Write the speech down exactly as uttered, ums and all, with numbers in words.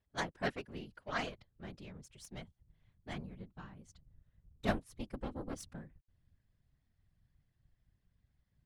"Lie perfectly quiet, my dear Mister Smith," Lanyard advised. "Don't speak above a whisper."